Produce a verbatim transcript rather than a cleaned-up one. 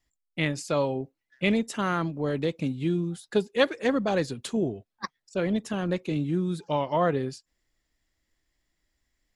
And so anytime where they can use, because every, everybody's a tool. So anytime they can use our artists